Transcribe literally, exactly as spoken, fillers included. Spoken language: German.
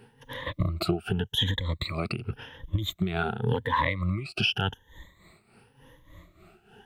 Und so findet Psychotherapie heute eben nicht mehr so geheim und mystisch statt.